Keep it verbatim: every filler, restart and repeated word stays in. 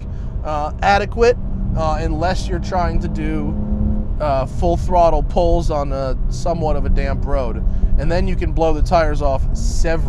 uh, adequate uh, unless you're trying to do uh, full throttle pulls on a somewhat of a damp road. And then you can blow the tires off several